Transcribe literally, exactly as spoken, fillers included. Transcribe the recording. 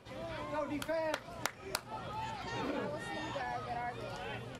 Go defense!